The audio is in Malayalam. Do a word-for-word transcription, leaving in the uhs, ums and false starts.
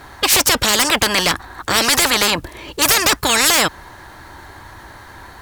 ഫലം കിട്ടുന്നില്ല. അമിത വിലയും. ഇതെന്താ കൊള്ളയോ?